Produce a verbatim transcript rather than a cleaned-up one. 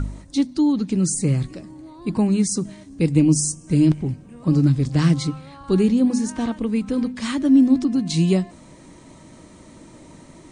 de tudo que nos cerca. E com isso, perdemos tempo, quando na verdade poderíamos estar aproveitando cada minuto do dia